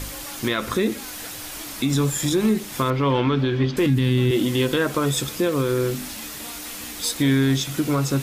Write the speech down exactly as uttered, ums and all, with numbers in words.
Mais après, ils ont fusionné. Enfin, genre en mode Vegeta, il est, il est réapparu sur Terre. Euh, parce que je sais plus comment ça s'appelle.